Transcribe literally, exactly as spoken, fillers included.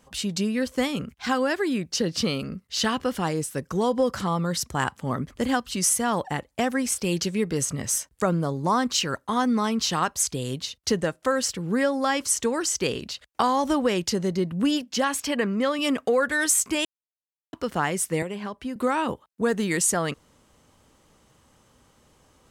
you do your thing, however you cha-ching. Shopify is the global commerce platform that helps you sell at every stage of your business. From the launch your online shop stage to the first real-life store stage, all the way to the did we just hit a million orders stage. Shopify's there to help you grow. Whether you're selling